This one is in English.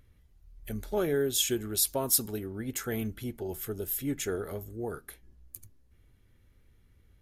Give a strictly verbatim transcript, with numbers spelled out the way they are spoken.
Employers should responsibly retrain people for the future of work.